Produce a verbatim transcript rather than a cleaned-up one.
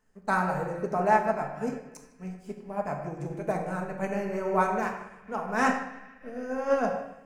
น้ำตาไหลเลยคือตอนแรกก็แบบเฮ้ยไม่คิดว่าแบบอยู่ๆจะแต่งงานในภายในเร็ววันน่ะนึกออกไหมเออ